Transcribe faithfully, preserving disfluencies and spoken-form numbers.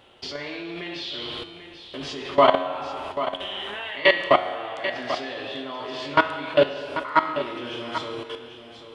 same mission. And say Christ, Christ, and Christ, as he says, you know, it's not because I'm making judgmental.